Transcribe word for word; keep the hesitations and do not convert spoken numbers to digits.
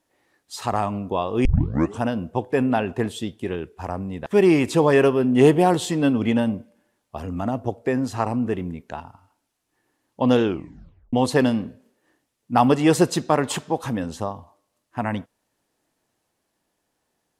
사랑과 의하는 복된 날 될 수 있기를 바랍니다. 특별히 저와 여러분 예배할 수 있는 우리는 얼마나 복된 사람들입니까? 오늘 모세는 나머지 여섯 지파를 축복하면서 하나님